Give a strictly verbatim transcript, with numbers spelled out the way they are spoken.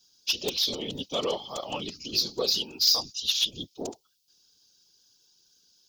Fidèle se réunit alors en l'église voisine Santi Filippo.